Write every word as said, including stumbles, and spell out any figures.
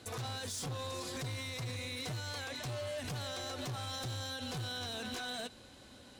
शुक्रिया